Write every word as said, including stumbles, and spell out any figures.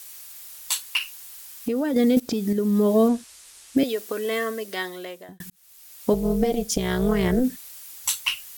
Iwaco ni tic lumoko me yubo lengo me gang lega obubedi ceng angwen.